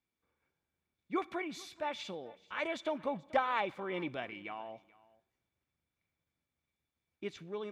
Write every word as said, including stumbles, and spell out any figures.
You're pretty special. I just don't go die for anybody, y'all. It's really